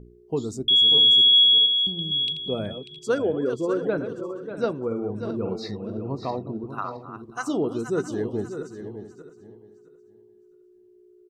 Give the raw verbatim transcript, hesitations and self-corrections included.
或者是或者是嗯，对，所以我们有时候会认认为我们的友情，我们会高估它，但是我觉得这个结果